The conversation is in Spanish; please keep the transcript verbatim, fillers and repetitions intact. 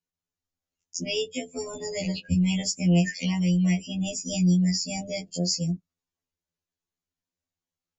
De hecho, fue uno de los primeros que mezclaba imágenes y animación de actuación.